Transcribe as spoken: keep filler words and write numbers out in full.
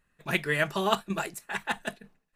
My grandpa, my dad.